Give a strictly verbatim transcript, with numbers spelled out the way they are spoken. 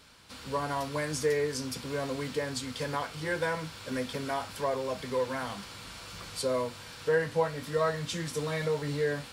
run on Wednesdays and typically on the weekends, you cannot hear them and they cannot throttle up to go around. So very important if you are going to choose to land over here.